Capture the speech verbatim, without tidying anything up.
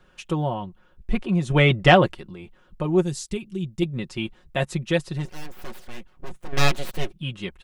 along, picking his way delicately, but with a stately dignity that suggested his ancestry with the majesty of Egypt.